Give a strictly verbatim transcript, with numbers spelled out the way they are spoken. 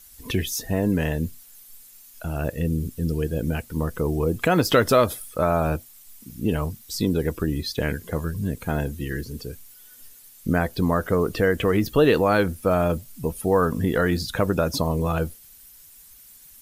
Enter Sandman uh, in in the way that Mac DeMarco would. Kind of starts off, uh, you know, seems like a pretty standard cover, and it kind of veers into Mac DeMarco territory. He's played it live uh, before, he, or he's covered that song live